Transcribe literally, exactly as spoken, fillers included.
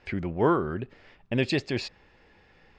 through the word. And there's just, there's